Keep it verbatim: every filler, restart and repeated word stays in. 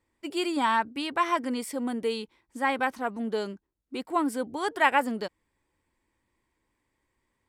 लिरगिरिया बे बाहागोनि सोमोन्दै जाय बाथ्रा बुंदों बेखौ आं जोबोद रागा जोंदों।